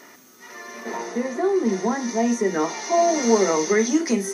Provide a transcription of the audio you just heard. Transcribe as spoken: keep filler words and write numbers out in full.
There's only one place in the whole world where you can